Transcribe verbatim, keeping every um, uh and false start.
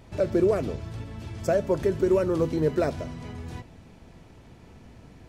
al peruano. ¿Sabes por qué el peruano no tiene plata?